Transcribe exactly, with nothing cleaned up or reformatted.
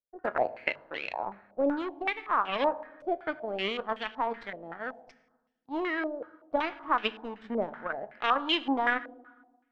is the right fit for you. When you get out, typically, as a hygienist, you don't have a huge network. All you've known